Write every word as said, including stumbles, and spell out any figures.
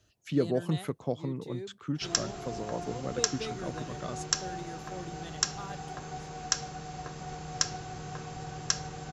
vier Wochen Internet, für Kochen YouTube, und Kühlschrankversorgung, a weil der little bit Kühlschrank bigger auch than über a Gas thirty or forty minute podcast.